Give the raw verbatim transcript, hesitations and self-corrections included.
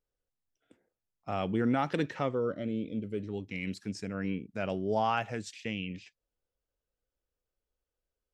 Uh, we are not going to cover any individual games, considering that a lot has changed